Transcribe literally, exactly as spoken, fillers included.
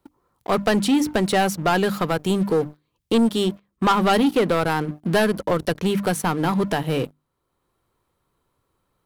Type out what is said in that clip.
اور پچیس پچاس بالغ خواتین کو ان کی ماہواری کے دوران درد اور تکلیف کا سامنا ہوتا ہے۔